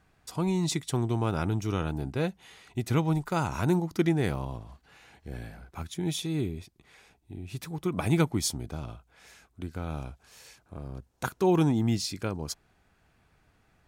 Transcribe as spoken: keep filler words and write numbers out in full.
성인식 정도만 아는 줄 알았는데 이 들어보니까 아는 곡들이네요. 예, 박지윤 씨 히트곡들 많이 갖고 있습니다. 우리가 어, 딱 떠오르는 이미지가 뭐